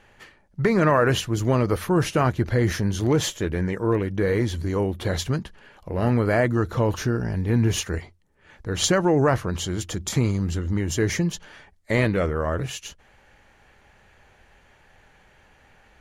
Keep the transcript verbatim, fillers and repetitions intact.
Being an artist was one of the first occupations listed in the early days of the Old Testament, along with agriculture and industry. There are several references to teams of musicians and other artists.